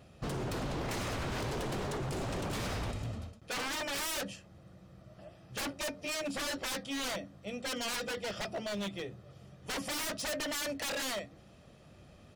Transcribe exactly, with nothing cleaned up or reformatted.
तो हम आज जबकि तीन साल बाकी हैं इनके मुआहदे के खत्म होने के, वफाक से डिमांड कर रहे हैं